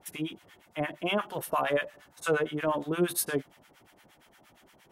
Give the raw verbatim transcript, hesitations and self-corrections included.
feet and amplify it so that you don't lose the